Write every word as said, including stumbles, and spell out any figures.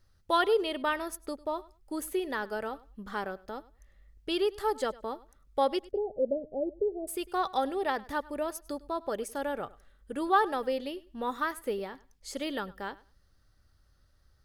ପରିନିର୍ବାଣ ସ୍ତୂପ, କୁଶିନାଗର, ଭାରତ ପିରିଥଜପ, ପବିତ୍ର ଏବଂ ଐତିହାସିକ ଅନୁରାଦ୍ଧାପୁର ସ୍ତୂପ ପରିସରର ରୁୱାନୱେଲି, ମହାସେୟା, ଶ୍ରୀଲଙ୍କା ।